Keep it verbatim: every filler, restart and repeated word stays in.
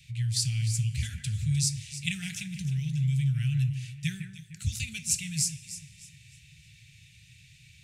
figure-sized little character who is interacting with the world and moving around. And the cool thing about this game is